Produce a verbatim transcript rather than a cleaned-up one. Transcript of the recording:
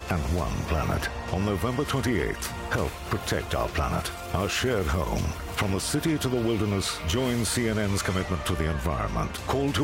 and one planet. On November twenty-eighth, help protect our planet, our shared home. From the city to the wilderness, join C N N's commitment to the environment. Call to